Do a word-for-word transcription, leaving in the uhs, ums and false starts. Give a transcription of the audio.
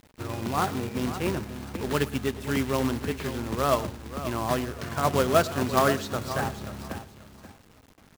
their own lot and they maintain them. But what if you did three Roman pictures in a row? You know, all your cowboy westerns, all your stuff saps.